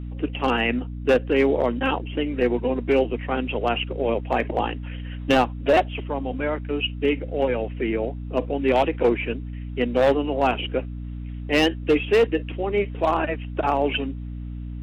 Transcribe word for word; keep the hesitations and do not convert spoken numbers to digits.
the time that they were announcing they were going to build the Trans-Alaska Oil Pipeline. Now, that's from America's big oil field up on the Arctic Ocean in northern Alaska. And they said that twenty-five thousand